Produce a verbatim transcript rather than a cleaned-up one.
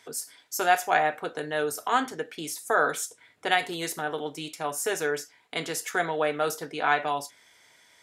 So that's why I put the nose onto the piece first. Then I can use my little detail scissors and just trim away most of the eyeballs.